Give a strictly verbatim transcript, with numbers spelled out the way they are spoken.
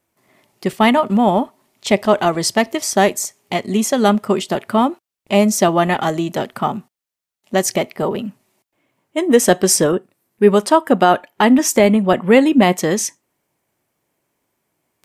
To find out more, check out our respective sites at lisa lam coach dot com and sawana ali dot com. Let's get going. In this episode, we will talk about understanding what really matters